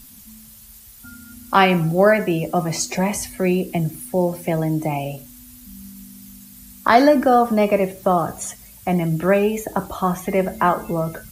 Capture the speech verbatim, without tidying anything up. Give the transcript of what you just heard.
I am worthy of a stress-free and fulfilling day. I let go of negative thoughts and embrace a positive outlook